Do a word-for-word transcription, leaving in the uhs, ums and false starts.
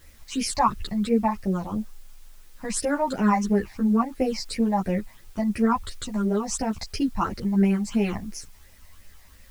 She stopped and drew back a little. Her startled eyes went from one face to another, then dropped to the Lowestoft teapot in the man's hands.